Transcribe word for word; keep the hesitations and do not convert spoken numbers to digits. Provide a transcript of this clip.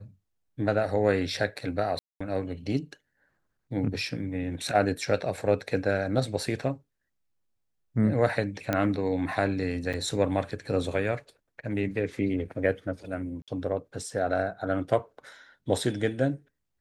بدأ هو يشكل بقى من أول وجديد، وبش- بمساعدة شوية أفراد كده، ناس بسيطة. مم. واحد كان عنده محل زي سوبر ماركت كده صغير، كان بيبيع فيه حاجات مثلا مخدرات، بس على على نطاق بسيط جدا.